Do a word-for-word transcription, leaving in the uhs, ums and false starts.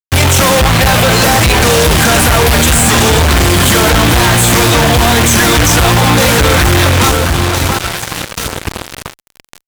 Control, never letting go, cause I want your soul. You're the match for the one true troublemaker.